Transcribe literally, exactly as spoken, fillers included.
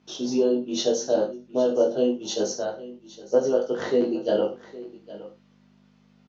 چیزی‌های بیش از حد، محبت‌های بیش از حد، بعضی وقتا خیلی کلام